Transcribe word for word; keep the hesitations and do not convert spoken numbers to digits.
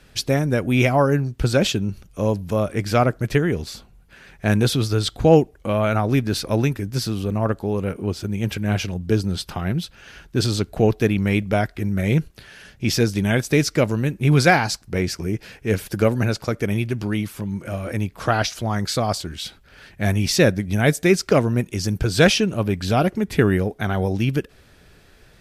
understand that we are in possession of uh, exotic materials. And this was this quote, uh, and I'll leave this, I'll link it. This is an article that was in the International Business Times. This is a quote that he made back in May. He says the United States government, he was asked basically if the government has collected any debris from uh, any crashed flying saucers. And he said the United States government is in possession of exotic material, and I will leave it